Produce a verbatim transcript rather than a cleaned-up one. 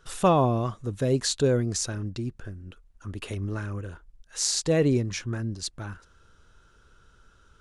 Far, the vague stirring sound deepened and became louder, a steady and tremendous bass.